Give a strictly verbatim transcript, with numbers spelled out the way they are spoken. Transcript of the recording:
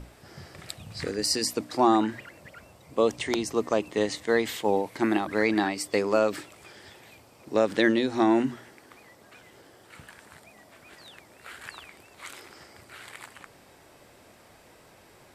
So this is the plum. Both trees look like this, very full, coming out very nice. They love love their new home.